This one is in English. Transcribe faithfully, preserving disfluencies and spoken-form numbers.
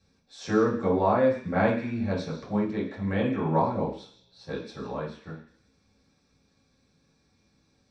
Sir Goliath Maggie has appointed Commander Riles, said Sir Leicester.